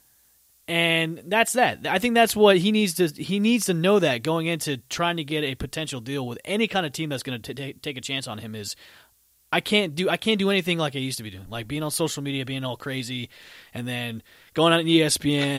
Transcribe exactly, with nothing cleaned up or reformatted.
And that's that. I think that's what he needs to he needs to know that going into trying to get a potential deal with any kind of team that's going to take a chance on him is I can't do I can't do anything like I used to be doing, like being on social media, being all crazy, and then going on E S P N